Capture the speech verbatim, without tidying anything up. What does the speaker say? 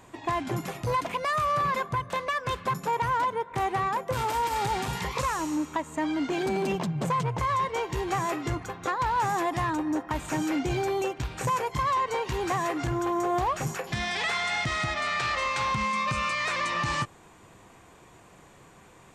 लखनऊ और पटना में तकरार करा दो, राम कसम दिल्ली सरकार हिला दो, हाँ राम कसम दिल्ली सरकार हिला दो।